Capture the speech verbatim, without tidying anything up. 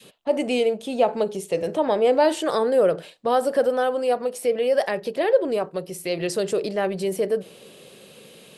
Hadi diyelim ki yapmak istedin. Tamam, yani ben şunu anlıyorum. Bazı kadınlar bunu yapmak isteyebilir ya da erkekler de bunu yapmak isteyebilir. Sonuçta o illa bir cinsiyete